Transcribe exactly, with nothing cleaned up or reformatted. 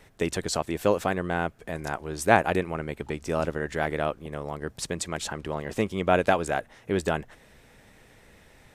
they took us off the Affiliate Finder map, and that was that. I didn't want to make a big deal out of it or drag it out, you know, longer, spend too much time dwelling or thinking about it. That was that. It was done.